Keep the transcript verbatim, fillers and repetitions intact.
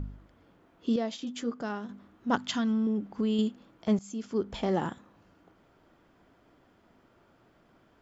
Hiyashi Chuka, Makchang Gui, and Seafood Paella.